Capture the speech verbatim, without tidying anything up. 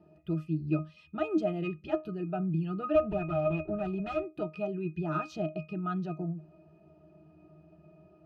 tuo figlio, ma in genere il piatto del bambino dovrebbe avere un alimento che a lui piace e che mangia con